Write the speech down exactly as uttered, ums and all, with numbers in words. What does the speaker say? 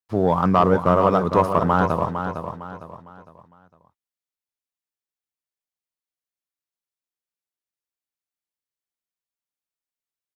وعنده عربية كهرباء، لأ بتوفّر معايا طبعًا.